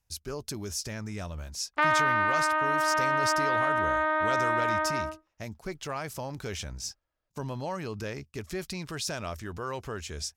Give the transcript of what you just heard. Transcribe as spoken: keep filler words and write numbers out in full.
is built to withstand the elements, featuring rust-proof stainless steel hardware, weather-ready teak, and quick-dry foam cushions. For Memorial Day, get fifteen percent off your Burrow purchase